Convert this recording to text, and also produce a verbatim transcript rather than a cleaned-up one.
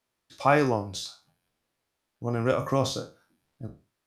pylons running right across it.